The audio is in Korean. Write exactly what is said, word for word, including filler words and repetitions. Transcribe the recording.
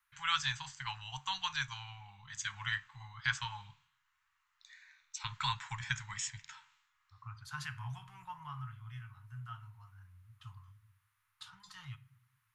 뿌려진 소스가 뭐 어떤 건지도 이제 모르겠고 해서 잠깐 보류해두고 있습니다. 아, 그렇죠. 사실 먹어본 것만으로 요리를 만든다는 거는 좀 천재